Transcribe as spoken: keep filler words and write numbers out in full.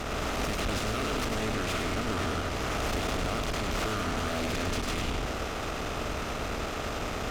because none of the neighbors remember her, they cannot confirm her identity.